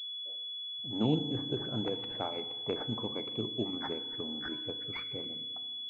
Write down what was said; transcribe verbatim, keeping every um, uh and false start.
Nun ist es an der Zeit, dessen korrekte Umsetzung sicherzustellen.